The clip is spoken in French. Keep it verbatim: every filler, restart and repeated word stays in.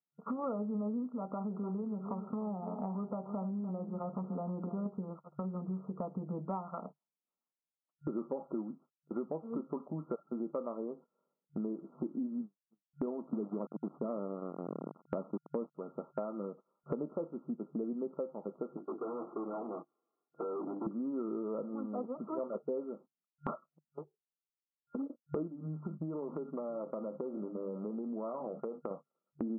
Du coup, euh, j'imagine qu'il a pas rigolé, mais franchement, en, en repas de famille, il a dû raconter l'anecdote et franchement, ils ont dû se taper des barres. Je pense que oui. Je pense oui. que sur le coup, ça ne faisait pas marrer, mais c'est évident qu'il a dû raconter ça euh, à ses proches, ou à sa femme, euh, sa maîtresse aussi, parce qu'il avait une maîtresse, en fait. Ça, c'est quand même un peu énorme. Euh, au début, euh, à me soutenir ma thèse. Oui, il me soutenir, en fait, ma, pas ma thèse, mais mes, mes mémoires, en fait. Il